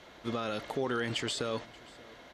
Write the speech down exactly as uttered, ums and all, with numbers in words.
about a quarter inch or so.